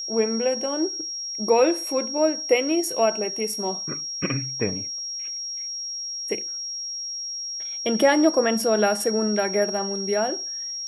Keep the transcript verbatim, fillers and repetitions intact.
Wimbledon, golf, fútbol, tenis o atletismo. Tenis. Sí. ¿En qué año comenzó la Segunda Guerra Mundial?